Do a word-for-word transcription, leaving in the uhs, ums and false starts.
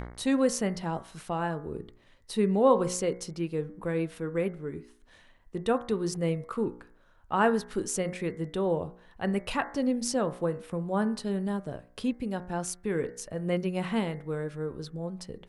Two were sent out for firewood. Two more were set to dig a grave for Redruth. The doctor was named Cook. I was put sentry at the door, and the captain himself went from one to another, keeping up our spirits and lending a hand wherever it was wanted.